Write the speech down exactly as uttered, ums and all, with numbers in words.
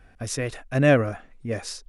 I said. An error, yes.